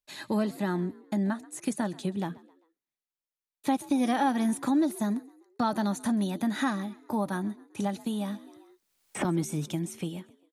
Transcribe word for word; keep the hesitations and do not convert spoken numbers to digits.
och höll fram en matt kristallkula. För att fira överenskommelsen bad han oss ta med den här gåvan till Alfea, sa musikens fe.